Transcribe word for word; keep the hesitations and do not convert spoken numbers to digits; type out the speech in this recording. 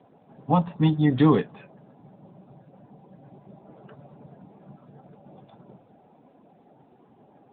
What made you do it?